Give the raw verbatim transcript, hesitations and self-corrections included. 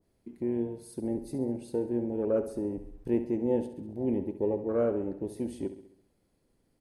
că să menținem și să avem relații prietenești, bune, de colaborare, inclusiv și